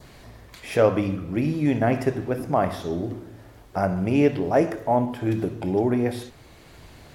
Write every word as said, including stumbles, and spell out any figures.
shall be reunited with my soul, and made like unto the glorious